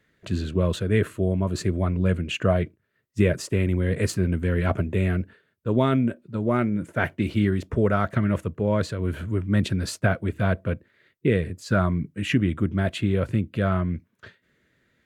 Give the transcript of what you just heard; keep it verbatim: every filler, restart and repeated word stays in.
as well. So their form, obviously, have won eleven straight, is outstanding, where Essendon are very up and down. The one the one factor here is Port Arthur coming off the bye, so we've we've mentioned the stat with that. But, yeah, it's um it should be a good match here. I think um,